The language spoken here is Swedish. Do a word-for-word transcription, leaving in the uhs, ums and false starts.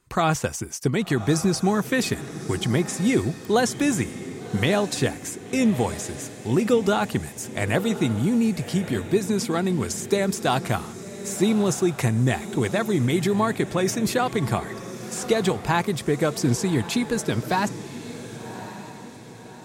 processes to make your business more efficient, which makes you less busy. Mail checks, invoices, legal documents, and everything you need to keep your business running with Stamps dot com. Seamlessly connect with every major marketplace and shopping cart. Schedule package pickups and see your cheapest and fast